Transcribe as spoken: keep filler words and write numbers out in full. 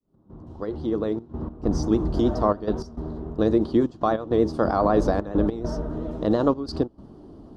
Great healing, can sleep key targets, landing huge bio nades for allies and enemies, and Nano Boost can